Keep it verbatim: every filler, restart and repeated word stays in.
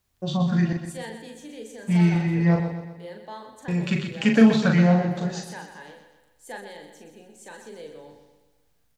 son thriller. Y a- eh, ¿qué, qué te gustaría ver, pues?